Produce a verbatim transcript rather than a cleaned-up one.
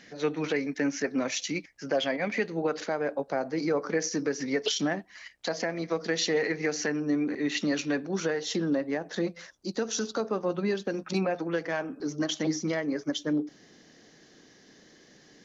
bardzo dużej intensywności. Zdarzają się długotrwałe opady i okresy bezwietrzne, czasami w okresie wiosennym śnieżne burze, silne wiatry i to wszystko powoduje, że ten klimat ulega znacznej zmianie, znacznemu